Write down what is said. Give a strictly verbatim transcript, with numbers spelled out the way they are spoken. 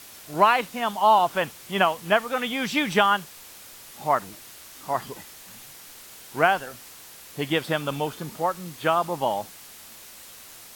write him off and, you know, never going to use you, John. Hardly. Hardly. Rather, he gives him the most important job of all.